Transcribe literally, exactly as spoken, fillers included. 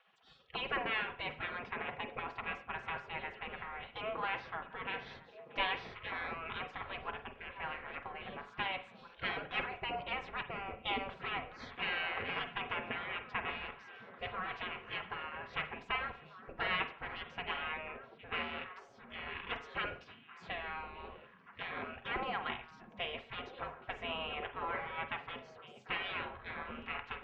Even though beef Wellington, I think most of us would associate as being a very English or British dish, um, and certainly would have been popular, I believe, in the States, um, everything is written in French. Uh, I think I'm not to the, the origin of the chef himself, but perhaps again, that uh, attempt to um, emulate the French cuisine or the French style um, that